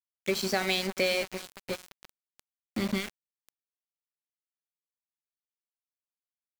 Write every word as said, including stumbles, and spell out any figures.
precisamente. Mm-hmm.